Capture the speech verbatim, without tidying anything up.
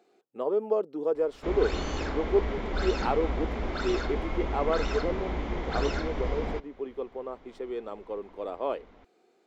November দু হাজার ষোলোয় প্রকল্পটিকে আরও গতি দিতে এটিকে আবার প্রধানমন্ত্রী ভারতীয় জনৌষধি পরিকল্পনা হিসেবে নামকরণ করা হয়।